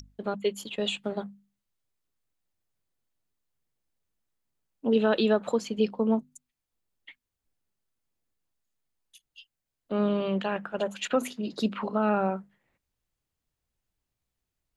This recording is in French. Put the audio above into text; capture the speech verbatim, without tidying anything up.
dans cette situation-là. Il va, il va procéder comment? Hum, d'accord, d'accord. Tu penses qu'il qu'il pourra...